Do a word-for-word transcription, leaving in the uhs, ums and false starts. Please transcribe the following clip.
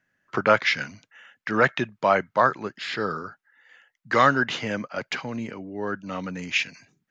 production, directed by Bartlett Sher, garnered him a Tony Award nomination.